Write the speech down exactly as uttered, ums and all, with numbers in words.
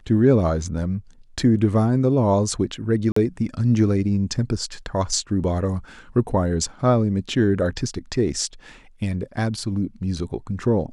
to realize them, to divine the laws which regulate the undulating, tempest-tossed rubato requires highly matured artistic taste and absolute musical control.